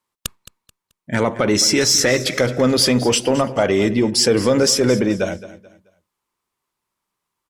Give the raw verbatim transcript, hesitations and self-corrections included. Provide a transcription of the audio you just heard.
Ela parecia cética quando se encostou na parede, observando a celebridade.